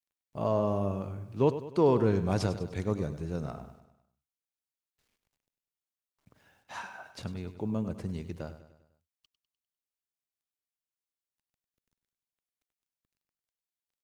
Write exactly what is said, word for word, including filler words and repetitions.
어, 로또를 맞아도 백억이 안 되잖아. 하, 참 이거 꿈만 같은 얘기다.